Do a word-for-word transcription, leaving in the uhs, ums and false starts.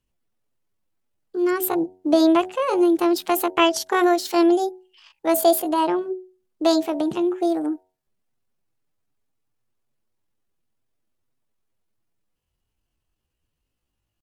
Nossa, bem bacana. Então, tipo, essa parte com a host family, vocês se deram bem, foi bem tranquilo.